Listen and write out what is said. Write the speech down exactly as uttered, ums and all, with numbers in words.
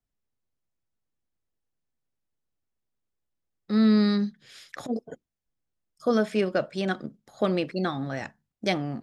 อืมคนคนละฟีลกับพี่น้องคนมีพี่น้องเลยอะอย่าง